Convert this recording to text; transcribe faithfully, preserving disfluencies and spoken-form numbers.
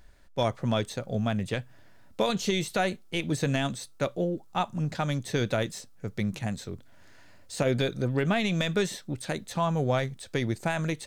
by a promoter or manager, but on Tuesday it was announced that all up-and-coming tour dates have been cancelled, so that the remaining members will take time away to be with family